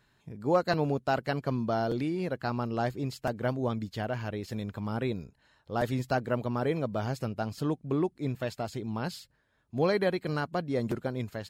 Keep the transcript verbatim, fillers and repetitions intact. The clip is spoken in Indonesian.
Gue akan memutarkan kembali rekaman live Instagram Uang Bicara hari Senin kemarin. Live Instagram kemarin ngebahas tentang seluk-beluk investasi emas, mulai dari kenapa dianjurkan investasi